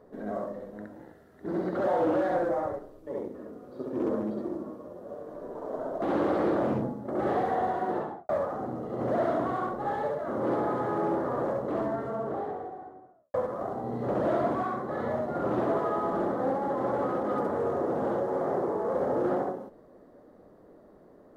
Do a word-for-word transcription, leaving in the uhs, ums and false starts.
You know, this is called the Rabbi Snake. So feel on YouTube.